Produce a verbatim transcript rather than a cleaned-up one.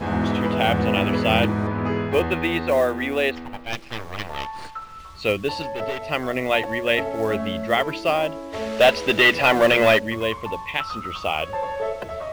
There's two tabs on either side. Both of these are relays for the daytime running lights. So this is the daytime running light relay for the driver's side. That's the daytime running light relay for the passenger side.